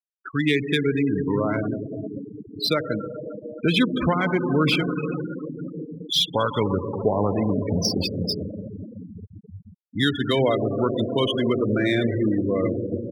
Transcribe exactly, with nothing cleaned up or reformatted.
creativity and variety? Second, does your private worship sparkle with quality and consistency? Years ago, I was working closely with a man who uh,